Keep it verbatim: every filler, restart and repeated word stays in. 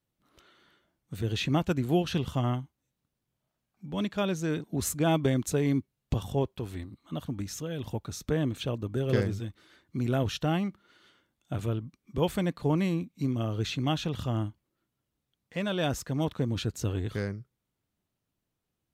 ורשימת הדיבור שלך, בוא נקרא לזה, הושגה באמצעים פחות טובים. אנחנו בישראל, חוק הספאם, אפשר לדבר עליו איזה מילה או שתיים, אבל באופן עקרוני, אם הרשימה שלך אין עליה הסכמות כמו שצריך, כן.